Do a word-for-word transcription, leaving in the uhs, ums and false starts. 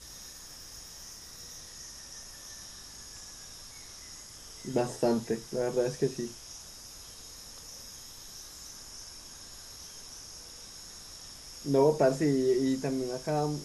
Bastante, la verdad es que sí. No, parce, y, y también acá